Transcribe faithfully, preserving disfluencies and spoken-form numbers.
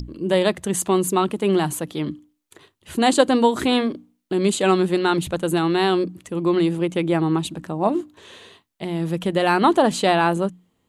direct response marketing לעסקים. לפני שאתם בורחים, למי שלא מבין מה המשפט הזה אומר, תרגום לעברית יגיע ממש בקרוב. וכדי לענות על השאלה הזאת,